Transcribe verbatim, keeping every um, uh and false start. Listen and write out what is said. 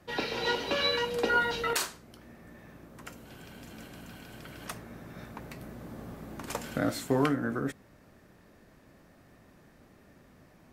Fast forward and reverse.